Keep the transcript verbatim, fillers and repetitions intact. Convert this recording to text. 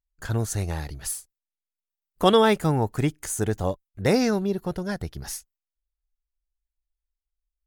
可能性があります。このアイコンをクリックすると例を見ることができます。